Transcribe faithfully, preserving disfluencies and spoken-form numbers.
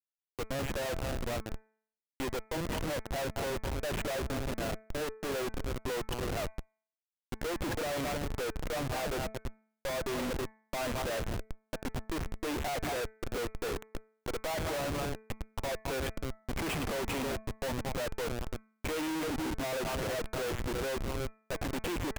most often when the functional title specializing in a motivated global health. Focus on the strong habits, body, mindset, specifically access to those states. For the background, corporate, nutrition coaching, and performance platform, training and knowledge to help those results that can be treated